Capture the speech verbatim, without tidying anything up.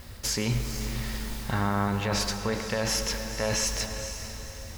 See, uh, just quick test, test.